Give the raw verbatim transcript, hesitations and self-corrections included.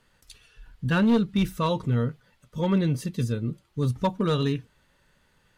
Daniel P. Faulkner, a prominent citizen, was popularly